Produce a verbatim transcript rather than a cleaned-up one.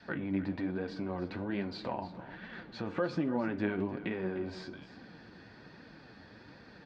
You need to do this in order to reinstall. So the first thing you want to do is